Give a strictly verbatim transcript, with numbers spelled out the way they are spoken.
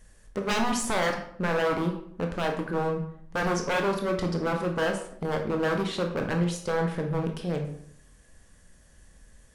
"The runner said, my lady," replied the groom, "that his orders were to deliver this, and that your ladyship would understand from whom it came."